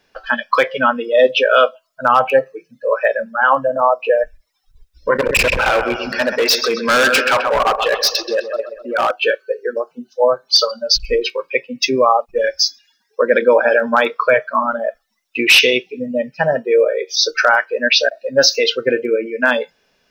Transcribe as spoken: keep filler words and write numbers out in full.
kind of clicking on the edge of an object. We can go ahead and round an object. We're going to show how we can kind of basically merge a couple objects to get like, the object that you're looking for. So in this case, we're picking two objects. We're going to go ahead and right-click on it, do shaping, and then kind of do a subtract, intersect. In this case, we're going to do a unite.